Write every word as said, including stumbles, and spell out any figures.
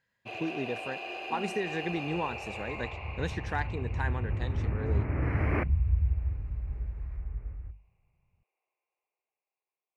completely different. Obviously, there's going to be nuances, right? Like, unless you're tracking the time under tension, really.